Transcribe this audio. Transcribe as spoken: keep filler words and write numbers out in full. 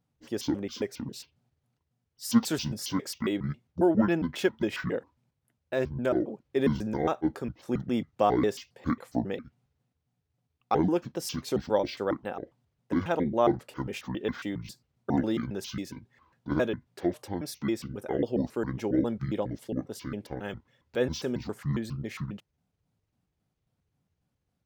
Thank you, seventy-sixers. Sixers and six, baby. We're winning the chip this year. And no, it is not a completely biased pick for me. I look at the Sixers roster right now. They had a lot of chemistry issues early in the season. They had a tough time spacing with Al Horford and Joel Embiid on the floor at the same time. Ben Simmons refusing to shoot